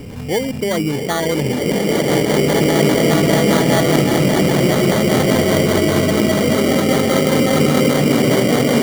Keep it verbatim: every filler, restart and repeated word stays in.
Kung ito ay yung tao na hindi.